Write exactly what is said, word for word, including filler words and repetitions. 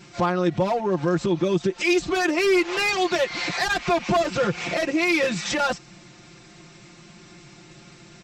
Finally, ball reversal goes to Eastman. He nailed it at the buzzer, and he is just